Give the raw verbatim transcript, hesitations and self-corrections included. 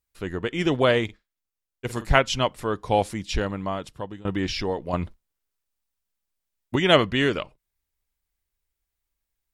figure. But either way, if we're catching up for a coffee, Chairman Ma, it's probably going to be a short one. We can have a beer, though.